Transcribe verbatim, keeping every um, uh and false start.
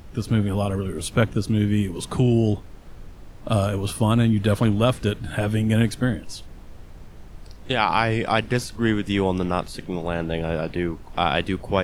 this movie a lot. I really respect this movie. It was cool. Uh, it was fun, and you definitely left it having an experience. Yeah, I, I disagree with you on the not sticking the landing. I, I do I do quite